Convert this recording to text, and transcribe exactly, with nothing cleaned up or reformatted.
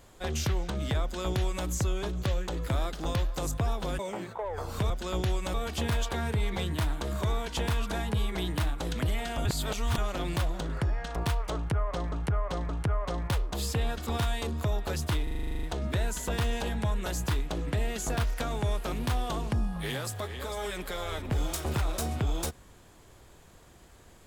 Шум, я плыву над суетой, как лотос по воде. Хо, плыву, но хочешь, кори меня, хочешь, гони меня, мне свяжу все равно. Все твои колкости, без церемонности, бесят кого-то, но я спокоен, как будто.